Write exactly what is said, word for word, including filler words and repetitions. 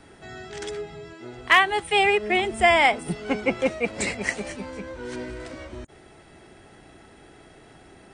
I'm a fairy princess.